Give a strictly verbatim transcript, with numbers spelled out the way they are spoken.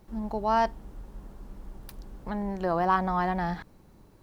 กูว่ามันเหลือเวลาน้อยแล้วนะ